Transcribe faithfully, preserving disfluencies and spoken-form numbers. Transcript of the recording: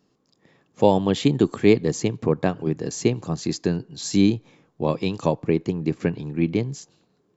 for a machine to create the same product with the same consistency while incorporating different ingredients